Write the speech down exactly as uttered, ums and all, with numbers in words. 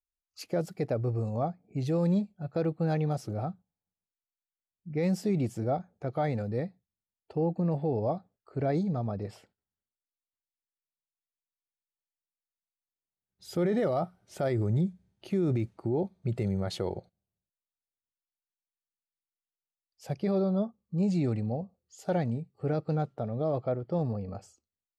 近づけた部分は非常に明るくなりますが、減衰率が高いので、遠くの方は暗いままです。それでは最後にキュービックを見てみましょう。先ほどのにじよりもさらに暗くなったのがわかると思います。